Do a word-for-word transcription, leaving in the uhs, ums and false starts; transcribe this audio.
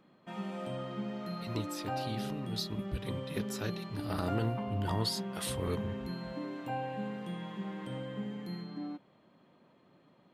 Initiativen müssen über den derzeitigen Rahmen hinaus erfolgen.